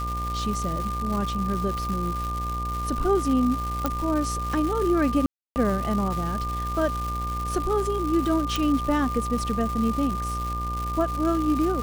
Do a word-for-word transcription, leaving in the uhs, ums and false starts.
she said, watching her lips move. Supposing, of course, I know you are getting better and all that, but supposing you don't change back as Mister Bethany thinks, what will you do?